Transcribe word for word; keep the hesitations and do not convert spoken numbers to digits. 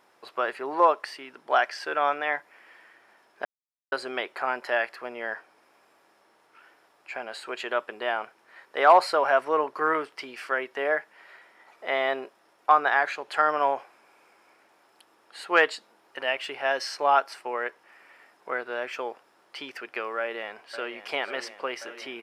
But if you look, see the black soot on there? That doesn't make contact when you're trying to switch it up and down. They also have little groove teeth right there, and on the actual terminal switch it actually has slots for it where the actual teeth would go right in, so you can't misplace the teeth.